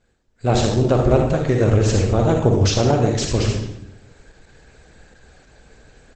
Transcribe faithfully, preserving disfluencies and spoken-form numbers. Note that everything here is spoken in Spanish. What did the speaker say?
La segunda planta queda reservada como sala de exposiciones.